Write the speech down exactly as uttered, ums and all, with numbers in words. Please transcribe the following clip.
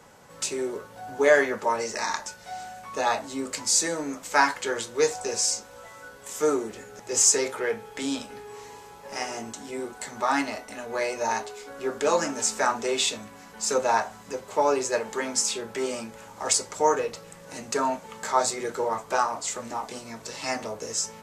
to where your body's at. That you consume factors with this food, this sacred being, and you combine it in a way that you're building this foundation so that the qualities that it brings to your being are supported and don't cause you to go off balance from not being able to handle this